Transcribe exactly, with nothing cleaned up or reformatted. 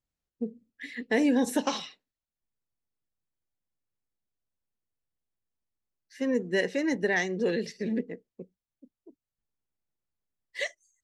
أيوه صح. فين الد فين الدراعين دول اللي في الباب؟